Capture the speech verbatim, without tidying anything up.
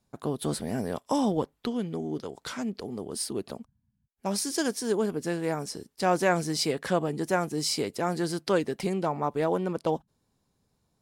给我做什么样的内容？哦，我顿悟的，我看懂了，我思维懂。老师这个字为什么这个样子？就要这样子写，课本就这样子写，这样就是对的，听懂吗？不要问那么多。